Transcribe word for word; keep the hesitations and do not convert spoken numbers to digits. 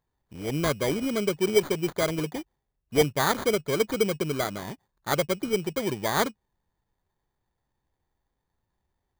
என்ன தைரியம் அந்த குரியர் சர்வீஸ்காரங்களுக்கு? என் பார்சலை தொலைச்சது மட்டும் இல்லாம அதை பத்தி என்கிட்ட ஒரு வார்த்தை